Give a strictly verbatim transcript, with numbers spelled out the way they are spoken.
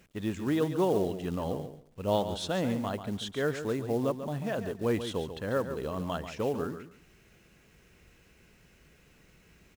It is real gold, you know, but all the same, I can scarcely hold up my head, it weighs so terribly on my shoulders.